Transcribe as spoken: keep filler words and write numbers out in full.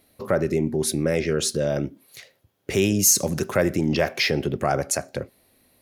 Credit Impulse measures the pace of the credit injection to the private sector.